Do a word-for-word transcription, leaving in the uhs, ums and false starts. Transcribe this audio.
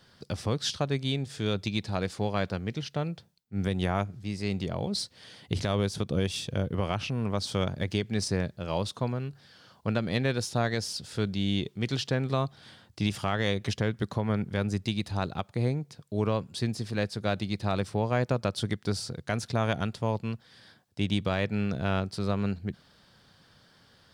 Erfolgsstrategien für digitale Vorreiter im Mittelstand? Wenn ja, wie sehen die aus? Ich glaube, es wird euch äh, überraschen, was für Ergebnisse rauskommen. Und am Ende des Tages für die Mittelständler, die die Frage gestellt bekommen, werden sie digital abgehängt oder sind sie vielleicht sogar digitale Vorreiter? Dazu gibt es ganz klare Antworten, die die beiden äh, zusammen mit